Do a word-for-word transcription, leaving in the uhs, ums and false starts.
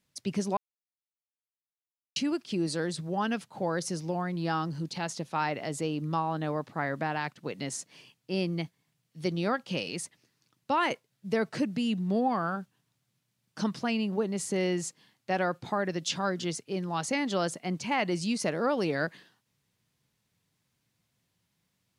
because two accusers. One, of course, is Lauren Young, who testified as a Molineux or prior bad act witness in the New York case. But there could be more complaining witnesses that are part of the charges in Los Angeles. And Ted, as you said earlier,